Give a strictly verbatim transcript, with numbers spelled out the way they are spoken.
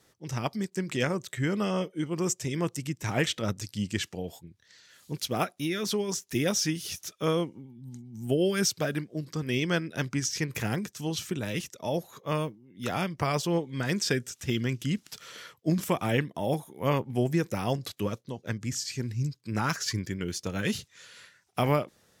und habe mit dem Gerhard Kürner über das Thema Digitalstrategie gesprochen. Und zwar eher so aus der Sicht, äh, wo es bei dem Unternehmen ein bisschen krankt, wo es vielleicht auch äh, ja ein paar so Mindset-Themen gibt und vor allem auch, äh, wo wir da und dort noch ein bisschen hinten nach sind in Österreich. Aber